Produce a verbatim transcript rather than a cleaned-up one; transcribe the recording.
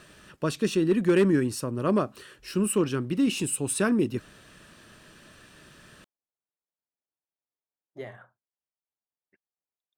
Başka şeyleri göremiyor insanlar ama şunu soracağım. Bir de işin sosyal medya. Yeah.